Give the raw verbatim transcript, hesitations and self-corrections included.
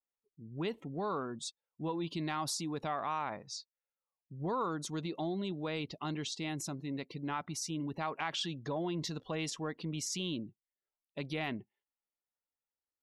with words what we can now see with our eyes. Words were the only way to understand something that could not be seen without actually going to the place where it can be seen. Again,